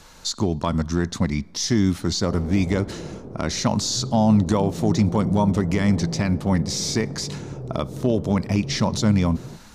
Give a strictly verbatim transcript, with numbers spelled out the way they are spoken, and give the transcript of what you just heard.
Scored by Madrid, twenty-two for Celta Vigo. Uh, shots on goal, fourteen point one per game to ten point six. Uh, four point eight shots only on